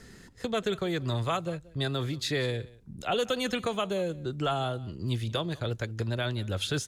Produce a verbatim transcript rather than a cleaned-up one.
Chyba tylko jedną wadę, mianowicie, ale to nie tylko wadę dla niewidomych, ale tak generalnie dla wszystkich.